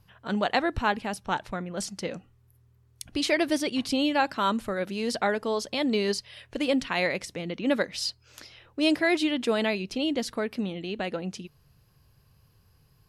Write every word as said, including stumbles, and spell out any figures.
on whatever podcast platform you listen to. Be sure to visit Utini dot com for reviews, articles, and news for the entire expanded universe. We encourage you to join our Utini Discord community by going to